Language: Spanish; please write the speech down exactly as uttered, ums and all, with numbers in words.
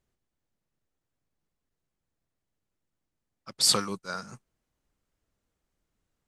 absoluta.